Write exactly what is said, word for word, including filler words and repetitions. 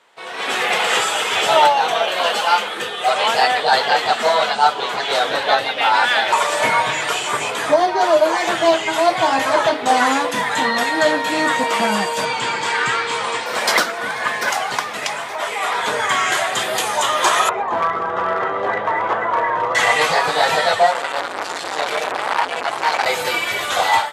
ใส่ใหญ่ใส่จัมโบ้นะครับเป็นคนเดียวเลือกได้ที่มาเพื่อนก็บอกว่าทุกคนมาต่อรถจักรยานสามร้อยยี่สิบบาทใส่ใหญ่ใส่จัมโบ้